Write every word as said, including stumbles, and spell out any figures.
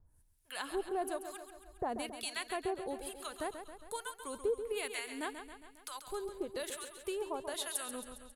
গ্রাহকরা যখন তাদের কেনাকাটার অভিজ্ঞতার কোনো প্রতিক্রিয়া দেন না, তখন সেটা সত্যিই হতাশাজনক।